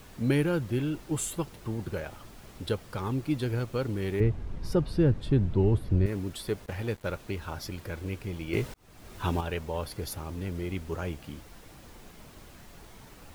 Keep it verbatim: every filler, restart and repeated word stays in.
मेरा दिल उस वक्त टूट गया जब काम की जगह पर मेरे सबसे अच्छे दोस्त ने मुझसे पहले तरक्की हासिल करने के लिए हमारे बॉस के सामने मेरी बुराई की।